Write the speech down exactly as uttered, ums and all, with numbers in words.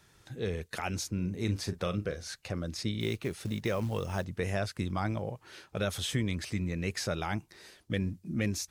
øh, grænsen ind til Donbass, kan man sige, ikke? Fordi det område har de behersket i mange år, og der er forsyningslinjen ikke så lang. Men, men